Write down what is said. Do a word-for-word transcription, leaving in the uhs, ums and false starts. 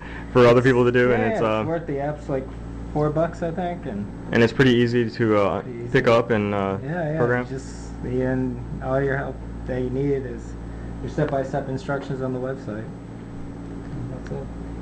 for other people to do, yeah, and it's, uh, it's worth the app's like four bucks, I think, and and it's pretty easy to uh, pretty easy. pick up and uh, yeah, yeah, program. Just the end, all your help that you need is your step-by-step instructions on the website. That's it.